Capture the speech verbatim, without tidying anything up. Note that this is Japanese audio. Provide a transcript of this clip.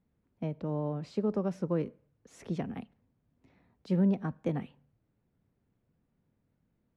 えっと、仕事がすごい好きじゃない。自分に合ってない。